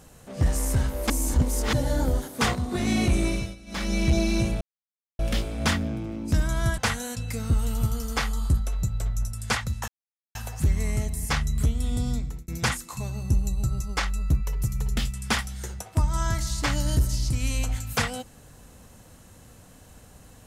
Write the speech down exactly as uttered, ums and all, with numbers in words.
Let's offer some spell for we long ago. I read Sabrina's quote. Why should she